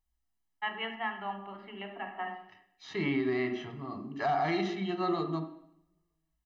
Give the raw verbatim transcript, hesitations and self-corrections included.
arriesgando a un posible fracaso. Sí, de hecho, no, ya, ahí sí yo no lo, no